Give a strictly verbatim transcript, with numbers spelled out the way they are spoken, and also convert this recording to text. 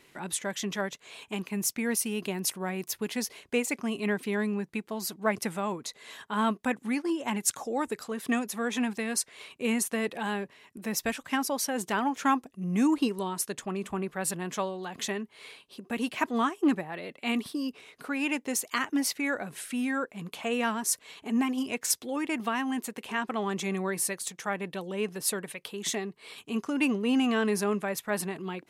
obstruction charge, and conspiracy against rights, which is basically interfering with people's right to vote. Um, but really, at its core, the Cliff Notes version of this is that uh, the special counsel says Donald Trump knew he lost the twenty twenty presidential election, he, but he kept lying about it. And he created this atmosphere of fear and chaos. And then he exploited violence at the Capitol on January sixth to try to delay the certification, including leaning on his own Vice President Mike